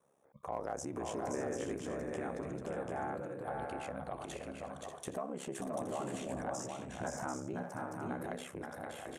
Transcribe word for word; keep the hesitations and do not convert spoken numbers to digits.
کاغذی به شکل الکترونیکی هم وجود داره در اپلیکیشن داغچین. کتاب ششم عنوانش این هست: نه تنبیه نه تشویق.